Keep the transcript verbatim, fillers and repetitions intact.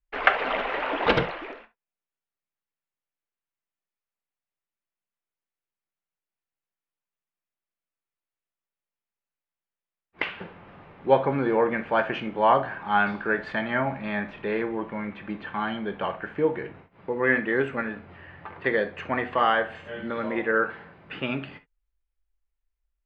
Welcome to the Oregon Fly Fishing Blog. I'm Greg Senio, and today we're going to be tying the Doctor Feelgood. What we're going to do is we're going to take a twenty-five millimeter pink